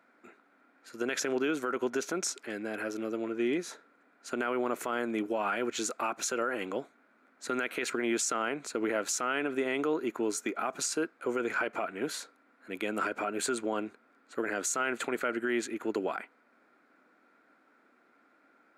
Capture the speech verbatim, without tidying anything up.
So the next thing we'll do is vertical distance, and that has another one of these. So now we want to find the y, which is opposite our angle. So in that case, we're going to use sine. So we have sine of the angle equals the opposite over the hypotenuse. And again, the hypotenuse is one. So we're going to have sine of twenty-five degrees equal to y.